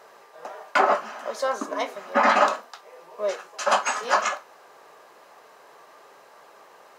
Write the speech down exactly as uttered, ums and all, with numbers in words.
Oh, he still has his knife in here. Wait, see?